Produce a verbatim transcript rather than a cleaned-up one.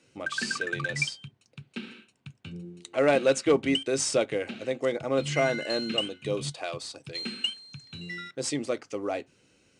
Much silliness. Alright, let's go beat this sucker. I think we're, I'm going to try and end on the ghost house, I think. This seems like the right